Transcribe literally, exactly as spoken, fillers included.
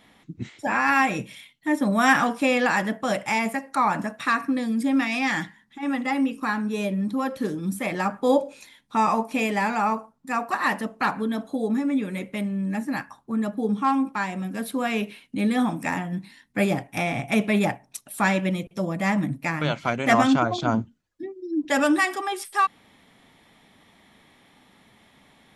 ใช่ถ้าสมมติว่าโอเคเราอาจจะเปิดแอร์สักก่อนสักพักหนึ่งใช่ไหมอ่ะให้มันได้มีความเย็นทั่วถึงเสร็จแล้วปุ๊บพอโอเคแล้วเราเราก็อาจจะปรับอุณหภูมิให้มันอยู่ในเป็นลักษณะอุณหภูมิห้องไปมันก็ช่วยในเรื่องของการประหยัดแอร์ไอยประหยัดไฟไปในตัวได้เหมือนกันประหยัดไฟด้วยเนาะแต่บางท่านใช่ใช่อืมแต่บางท่านก็ไม่ชอบ